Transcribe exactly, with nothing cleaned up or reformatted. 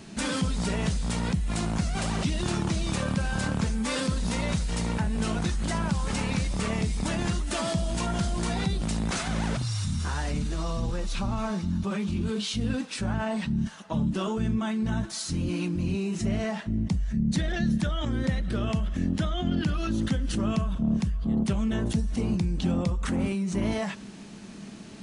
But you should try, although it might not seem easy. Just don't let go, don't lose control. You don't have to think you're crazy.